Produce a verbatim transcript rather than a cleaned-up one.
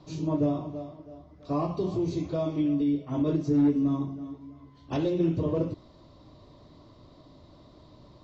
സൂക്ഷ്മത കാത്തു സൂക്ഷിക്കാൻ വേണ്ടി അമൽ ചെയ്യുന്ന അല്ലെങ്കിൽ പ്രവർത്തി